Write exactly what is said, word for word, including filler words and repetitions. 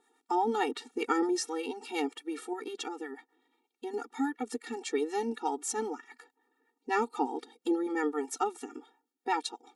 All night the armies lay encamped before each other, in a part of the country then called Senlac, now called, in remembrance of them, Battle.